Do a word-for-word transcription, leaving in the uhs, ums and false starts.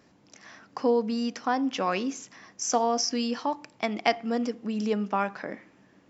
Koh Bee Tuan Joyce Saw Swee Hock and Edmund William Barker